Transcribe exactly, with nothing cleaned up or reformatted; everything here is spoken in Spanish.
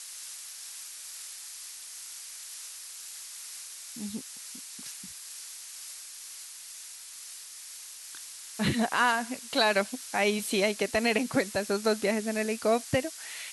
Ujú. Ah, claro, ahí sí hay que tener en cuenta esos dos viajes en helicóptero.